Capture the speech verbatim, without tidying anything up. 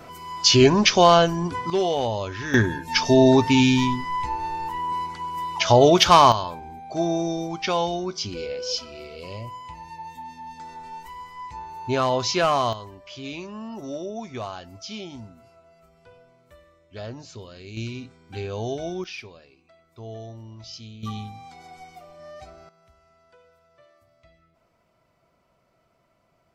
晴川落日初低，惆怅孤舟解斜。鸟向平无远近，人随流水东西。